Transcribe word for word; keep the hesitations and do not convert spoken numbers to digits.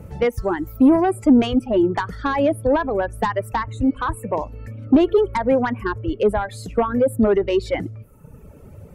This one fuels us to maintain the highest level of satisfaction possible. Making everyone happy is our strongest motivation.